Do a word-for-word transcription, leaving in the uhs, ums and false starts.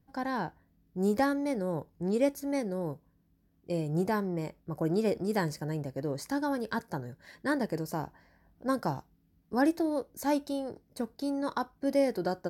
からに段目のに列目の、えー、に段目、まあこれ 2, 2段しかないんだけど下側にあったのよ。なんだけどさ、なんか割と最近直近のアップデートだった